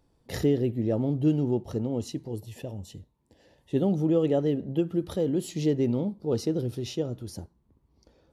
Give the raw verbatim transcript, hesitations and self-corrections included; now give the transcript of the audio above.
créer régulièrement de nouveaux prénoms aussi pour se différencier. J'ai donc voulu regarder de plus près le sujet des noms pour essayer de réfléchir à tout ça.